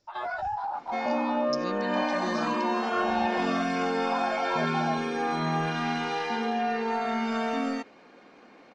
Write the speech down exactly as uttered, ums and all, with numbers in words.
Две минуты назад.